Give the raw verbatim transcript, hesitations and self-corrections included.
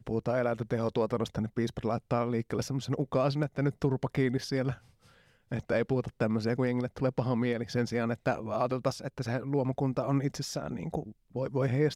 puhutaan eläintehotuotannosta, niin piispat laittaa liikkeelle semmoisen ukaasin, että nyt turpa kiinni siellä. Että ei puhuta tämmöisiä, kun jengille tulee paha mieli sen sijaan, että ajateltaisiin, että se luomakunta on itsessään, niin kuin voi, voi